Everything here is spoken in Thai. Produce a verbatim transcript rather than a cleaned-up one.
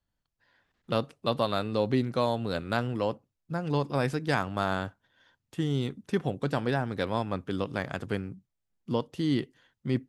แล้วแล้วตอนนั้นโรบินก็เหมือนนั่งรถนั่งรถอะไรสักอย่างมาที่ที่ผมก็จำไม่ได้เหมือนกันว่ามันเป็นรถอะไรอาจจะเป็นรถที่มี